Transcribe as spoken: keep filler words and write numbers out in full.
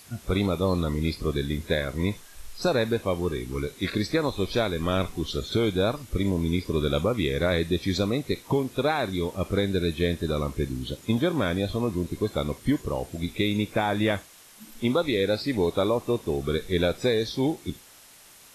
prima donna ministro degli interni, sarebbe favorevole. Il cristiano sociale Markus Söder, primo ministro della Baviera, è decisamente contrario a prendere gente da Lampedusa. In Germania sono giunti quest'anno più profughi che in Italia. In Baviera si vota l'otto ottobre e la C S U,